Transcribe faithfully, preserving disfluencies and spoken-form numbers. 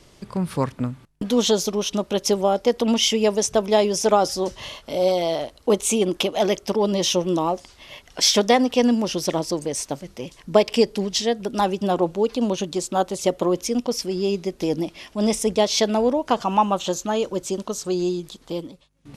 Комфортно. Дуже зручно працювати, тому що я виставляю зразу е, оцінки в електронний журнал. Щоденник я не можу зразу виставити. Батьки тут же, навіть на роботі, можуть дізнатися про оцінку своєї дитини. Вони сидять ще на уроках, а мама вже знає оцінку своєї дитини.